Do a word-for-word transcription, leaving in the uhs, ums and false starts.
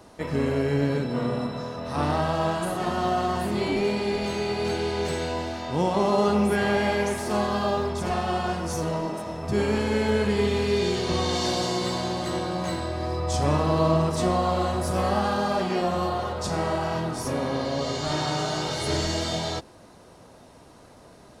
그분 하나님 온 백성 찬송 드리고 저 천사여 찬송